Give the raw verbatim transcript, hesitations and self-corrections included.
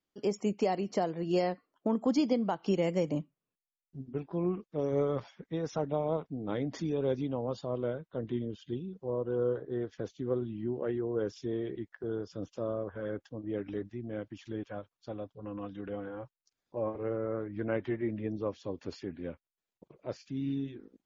ਇਸ ਦੀ ਤਿਆਰੀ ਚੱਲ ਰਹੀ ਹੈ? ਹੁਣ ਕੁਝ ਹੀ ਦਿਨ ਬਾਕੀ ਰਹਿ ਗਏ ਨੇ। ਬਿਲਕੁਲ, ਇਹ ਸਾਡਾ ਨਾਈਨਥ ਈਅਰ ਹੈ ਜੀ, ਨਵਾਂ ਸਾਲ ਹੈ ਕੰਟੀਨਿਊਸਲੀ। ਔਰ ਇਹ festival you I O S A ਇੱਕ ਸੰਸਥਾ ਹੈ ਇੱਥੋਂ ਦੀ ਐਡਲੇਡ ਦੀ, ਮੈਂ ਪਿਛਲੇ ਚਾਰ ਸਾਲਾਂ ਤੋਂ ਉਹਨਾਂ ਨਾਲ ਜੁੜਿਆ ਹੋਇਆ, ਔਰ United Indians of south East India. ਅਸੀਂ